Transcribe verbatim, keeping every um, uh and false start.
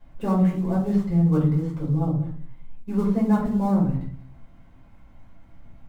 John, if you understand what it is to love, you will say nothing more of it.